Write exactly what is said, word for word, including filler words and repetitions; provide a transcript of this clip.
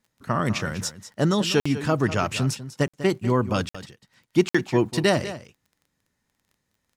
car insurance, and they'll show you coverage options that fit your budget. Get your quote today.